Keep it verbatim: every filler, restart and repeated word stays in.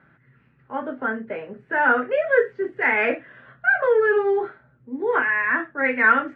all the fun things. So needless to say, I'm a little blah right now. I'm